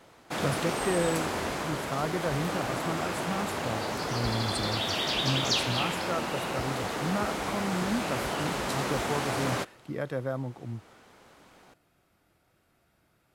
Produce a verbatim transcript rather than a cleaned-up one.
Da steckt äh, die Frage dahinter, was man als Maßstab nehmen sollte. Wenn man als Maßstab das Pariser Klimaabkommen nimmt, das hat ja vorgesehen, die Erderwärmung um